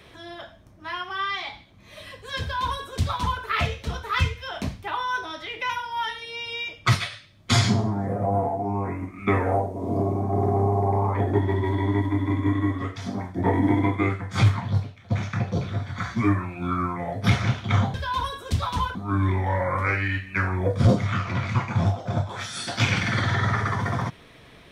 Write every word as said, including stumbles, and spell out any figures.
名前図工図工体育体育今日の時間終わり